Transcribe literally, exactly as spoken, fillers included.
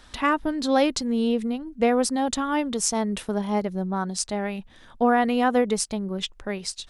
It happened late in the evening. There was no time to send for the head of the monastery or any other distinguished priest.